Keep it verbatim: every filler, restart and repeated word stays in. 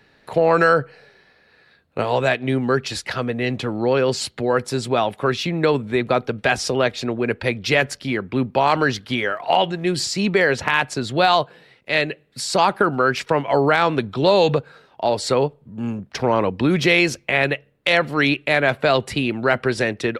corner. And all that new merch is coming into Royal Sports as well. Of course, you know they've got the best selection of Winnipeg Jets gear, Blue Bombers gear, all the new Sea Bears hats as well, and soccer merch from around the globe. Also, mm, Toronto Blue Jays and every N F L team represented